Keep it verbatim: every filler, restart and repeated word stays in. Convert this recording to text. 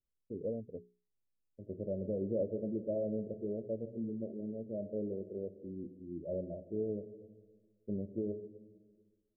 Sí, eran tres. Entonces realmente ahí se hace complicado mientras que vos estás respondiendo uno, se van por el otro, y, y además que tenés que